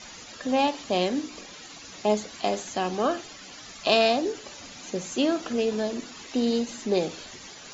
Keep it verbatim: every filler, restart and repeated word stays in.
Claire Tham, S S Sharma, and Cecil Clement T. Smith.